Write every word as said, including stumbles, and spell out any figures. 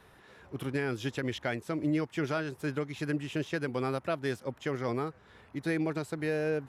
utrudniając życia mieszkańcom i nie obciążając tej drogi siedemdziesiąt siedem, bo ona naprawdę jest obciążona i tutaj można sobie